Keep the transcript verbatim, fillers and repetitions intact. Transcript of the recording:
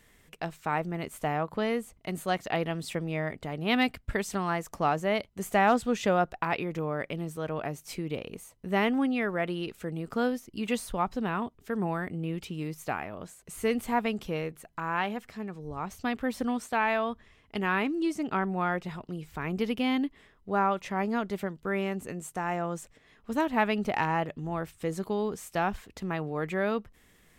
a five-minute style quiz and select items from your dynamic, personalized closet. The styles will show up at your door in as little as two days. Then when you're ready for new clothes, you just swap them out for more new-to-you styles. Since having kids, I have kind of lost my personal style, and I'm using Armoire to help me find it again while trying out different brands and styles without having to add more physical stuff to my wardrobe.